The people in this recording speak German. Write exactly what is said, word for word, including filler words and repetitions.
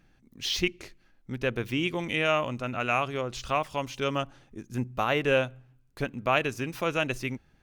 Schick mit der Bewegung eher und dann Alario als Strafraumstürmer, sind beide, könnten beide sinnvoll sein. Deswegen